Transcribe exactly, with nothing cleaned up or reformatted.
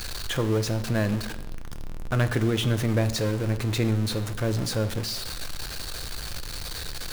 trouble without an end, and I could wish nothing better than a continuance of the present surface.